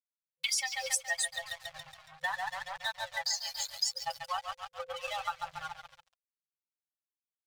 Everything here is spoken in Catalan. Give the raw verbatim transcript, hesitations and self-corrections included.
És aquesta especialitat una de les ciències la qual podria abandonar.